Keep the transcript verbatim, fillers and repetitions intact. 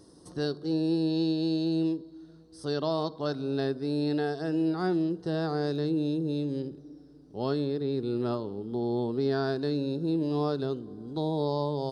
مستقيم صراط الذين أنعمت عليهم غير المغضوب عليهم ولا الضالين.